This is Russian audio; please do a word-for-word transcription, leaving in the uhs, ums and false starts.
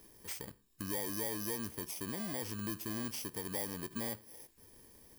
Я, я, я не хочу. Ну, может быть, и лучше когда-нибудь, но